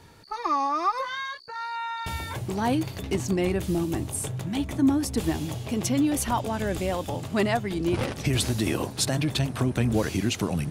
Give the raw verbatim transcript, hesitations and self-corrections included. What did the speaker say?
Life is made of moments. Make the most of them. Continuous hot water available whenever you need it. Here's the deal. Standard tank propane water heaters for only